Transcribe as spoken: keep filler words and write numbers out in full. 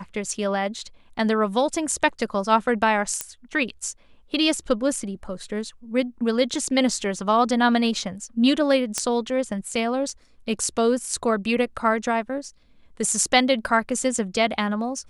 factors, he alleged, and the revolting spectacles offered by our streets, hideous publicity posters, rid- religious ministers of all denominations, mutilated soldiers and sailors, exposed scorbutic car drivers, the suspended carcasses of dead animals,